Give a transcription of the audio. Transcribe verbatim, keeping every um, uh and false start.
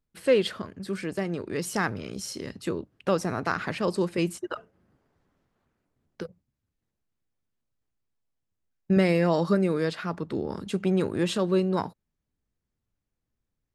费城就是在纽约下面一些，就到加拿大还是要坐飞机的。对，没有和纽约差不多，就比纽约稍微暖和。